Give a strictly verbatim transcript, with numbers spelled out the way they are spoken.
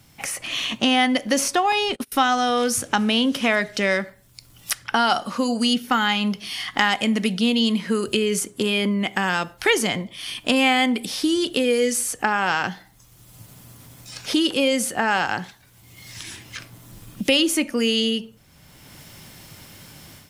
And the story follows a main character Uh, who we find uh, in the beginning, who is in uh, prison, and he is uh, he is uh, basically